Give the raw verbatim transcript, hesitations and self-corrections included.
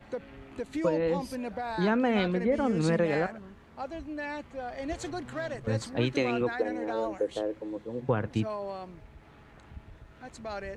Pues ya me, me dieron, me regalaron. Pues ahí te vengo planeando empezar como que un cuartito.